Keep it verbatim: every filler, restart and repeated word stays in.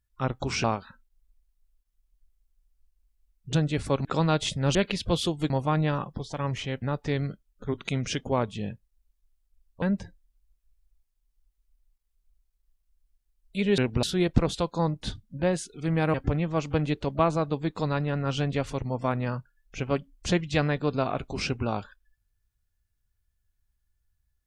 arkuszach. Będzie form wykonać, na jaki sposób wymowania postaram się na tym krótkim przykładzie. I rysuję prostokąt bez wymiaru, ponieważ będzie to baza do wykonania narzędzia formowania przewidzianego dla arkuszy blach.